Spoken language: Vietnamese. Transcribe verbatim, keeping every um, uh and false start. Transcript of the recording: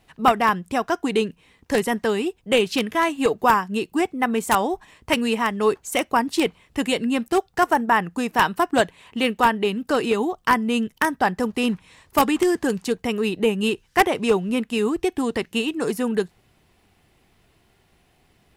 bảo đảm theo các quy định. Thời gian tới, để triển khai hiệu quả Nghị quyết năm mươi sáu, Thành ủy Hà Nội sẽ quán triệt thực hiện nghiêm túc các văn bản quy phạm pháp luật liên quan đến cơ yếu, an ninh, an toàn thông tin. Phó Bí thư Thường trực Thành ủy đề nghị các đại biểu nghiên cứu tiếp thu thật kỹ nội dung được